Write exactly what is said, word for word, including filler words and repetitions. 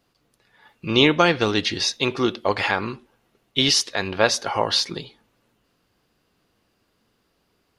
Nearby villages include Ogham, East and West Horsley.